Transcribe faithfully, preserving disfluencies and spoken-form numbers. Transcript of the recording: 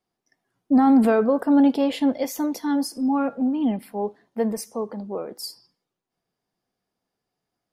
Non-verbal communication is sometimes more meaningful than the spoken words.